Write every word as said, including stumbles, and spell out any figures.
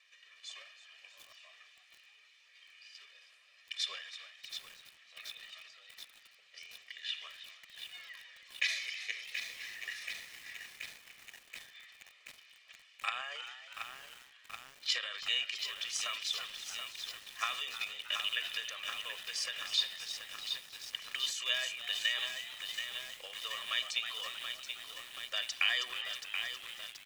Swear, swear, swear. English one. I, I, Cherargei Kipchirchir Samson, having been elected a member of the Senate, do swear in the name of the Almighty God that I will, that I will,